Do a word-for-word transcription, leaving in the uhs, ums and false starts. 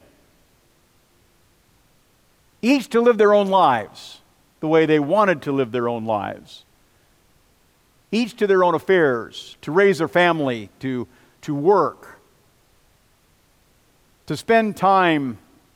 Each to live their own lives the way they wanted to live their own lives. Each to their own affairs, to raise their family, to, to work, to spend time